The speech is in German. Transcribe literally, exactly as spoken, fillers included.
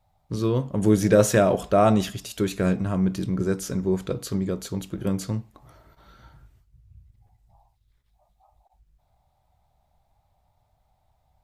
So, obwohl sie das ja auch da nicht richtig durchgehalten haben mit diesem Gesetzentwurf da zur Migrationsbegrenzung.